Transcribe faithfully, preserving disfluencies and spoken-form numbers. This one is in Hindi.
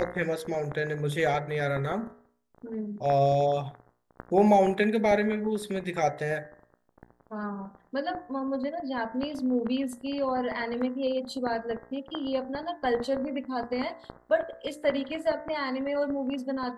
फेमस माउंटेन है, मुझे याद नहीं आ रहा नाम। हम्म। आ, वो माउंटेन के बारे में भी उसमें दिखाते हैं। हाँ मतलब म- मुझे ना जापानीज मूवीज की और एनिमे की यही अच्छी बात लगती है कि ये अपना ना कल्चर भी दिखाते हैं, बट इस तरीके से अपने एनिमे और मूवीज बनाते